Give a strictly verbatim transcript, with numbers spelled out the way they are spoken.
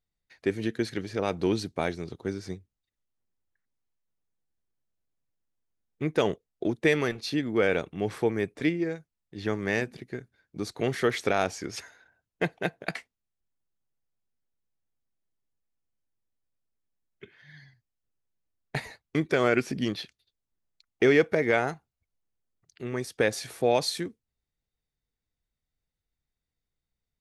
Teve um dia que eu escrevi, sei lá, doze páginas ou coisa assim. Então, o tema antigo era morfometria geométrica dos conchostráceos. Então, era o seguinte, eu ia pegar uma espécie fóssil.